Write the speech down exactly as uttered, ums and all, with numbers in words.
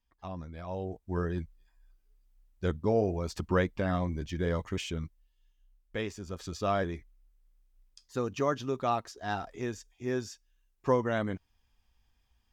Um, and they all were in, their goal was to break down the Judeo-Christian basis of society. So George Lukács, uh, his his program in